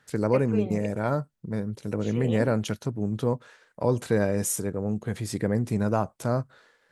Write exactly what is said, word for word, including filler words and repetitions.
Se lavoro E in quindi miniera, mentre lavoro in miniera, sì, a un certo punto, oltre a essere comunque fisicamente inadatta,